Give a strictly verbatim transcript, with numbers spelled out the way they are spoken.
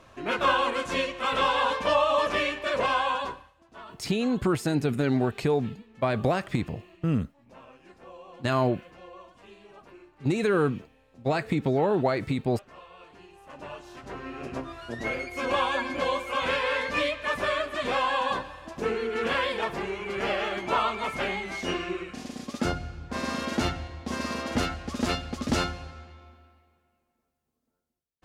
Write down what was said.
Ten percent of them were killed by black people. Hmm. Now, neither black people or white people